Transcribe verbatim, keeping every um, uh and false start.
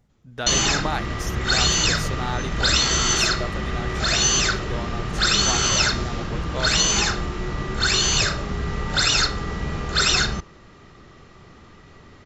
daremo mai i nostri dati personali per questa data di nascita di McDonald's quando ordiniamo qualcosa?